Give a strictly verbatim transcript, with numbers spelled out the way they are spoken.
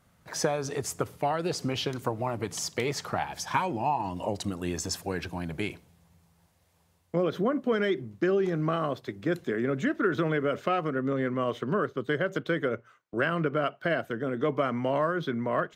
says it's the farthest mission for one of its spacecrafts. How long, ultimately, is this voyage going to be? Well, it's one point eight billion miles to get there. You know, Jupiter is only about five hundred million miles from Earth, but they have to take a roundabout path. They're going to go by Mars in March.